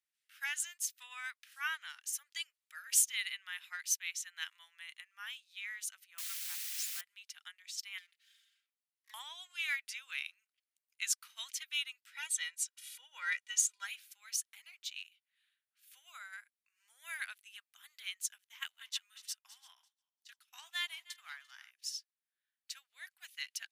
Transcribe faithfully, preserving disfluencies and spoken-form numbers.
Presents for Prana. Something bursted in my heart space in that moment, and my years of yoga practice led me to understand all we are doing is cultivating presence for this life force energy, for more of the abundance of that which moves all, to call that into our lives, to work with it, to